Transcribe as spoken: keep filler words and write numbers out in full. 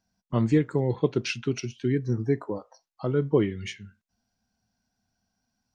Mam wielką ochotę przytoczyć tu jeden wykład, ale boję się